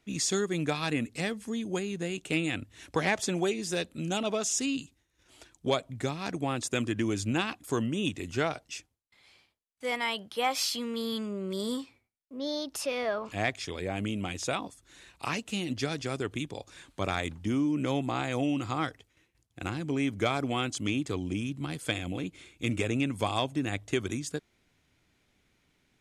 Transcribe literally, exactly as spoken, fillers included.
be serving God in every way they can, perhaps in ways that none of us see. What God wants them to do is not for me to judge. Then I guess you mean me? Me too. Actually, I mean myself. I can't judge other people, but I do know my own heart. And I believe God wants me to lead my family in getting involved in activities that